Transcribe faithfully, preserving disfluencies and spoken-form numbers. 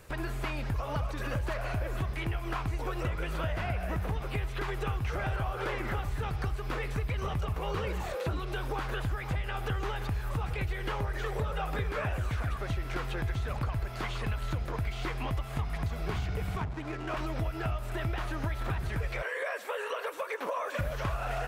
in the scene, I love to this day. It's fucking up Nazis when they mislead. Hey, Republicans screaming, don't tread on me. Got suckles and pigs that can love the police. Tell them to wipe the straight hand out their lips. Fuck it, you know where you will not be missed. Trash pushing drifters, there's no competition. I'm so broken shit, motherfucking tuition. In fact, that you know they're one of them master race bastards. They're getting ass fuzzy like a fucking Porsche.